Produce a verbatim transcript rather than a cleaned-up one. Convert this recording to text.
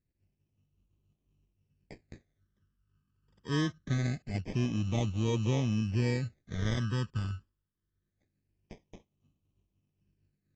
Ọ̀kan àti ìdajì ọgọ́rùn-ún jẹ́ ẹ̀ẹ́dẹ́gbẹ̀ta.